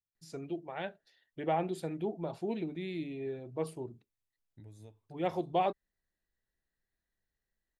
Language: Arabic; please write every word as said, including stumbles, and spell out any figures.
الصندوق معاه، بيبقى عنده صندوق مقفول ودي باسورد، بالظبط. وياخد بعض